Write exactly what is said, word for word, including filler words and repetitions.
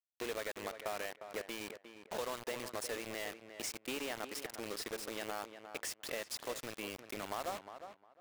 δούλευα για τη McLaren, γιατί ο Ρον Ντένις μας έδινε εισιτήρια να επισκεφτούμε το Silverstone για να ε, ψυχώσουμε τη, την ομάδα.